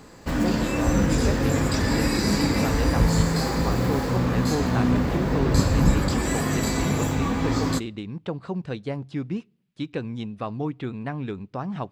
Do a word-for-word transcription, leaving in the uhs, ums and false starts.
Chúng tôi có thể thấy chiếc ổn định điểm vật lý về một địa điểm trong không thời gian chưa biết, chỉ cần nhìn vào môi trường năng lượng toán học